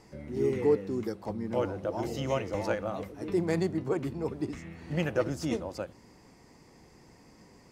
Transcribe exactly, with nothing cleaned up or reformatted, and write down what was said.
You yes. go to the communal. Oh, the W C wow. one is outside. Wow. I think many people didn't know this. You mean the W C is outside?